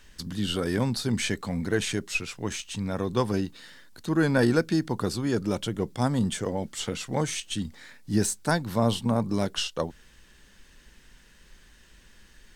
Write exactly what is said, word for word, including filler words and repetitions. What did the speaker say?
zbliżającym się Kongresie Przyszłości Narodowej, który najlepiej pokazuje, dlaczego pamięć o przeszłości jest tak ważna dla kształtu